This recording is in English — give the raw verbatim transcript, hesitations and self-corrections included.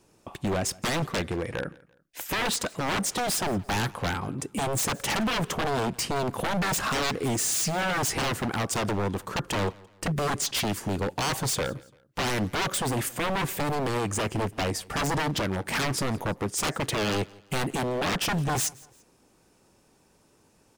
U S bank regulator. First, let's do some background. In September of twenty eighteen, Coinbase hired a serious hitter from outside the world of crypto to be its chief legal officer. Brian Brooks was a former Fannie Mae executive vice president, general counsel, and corporate secretary, and in March of this